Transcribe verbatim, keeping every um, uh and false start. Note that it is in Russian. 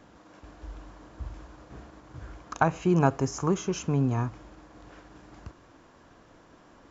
афина ты слышишь меня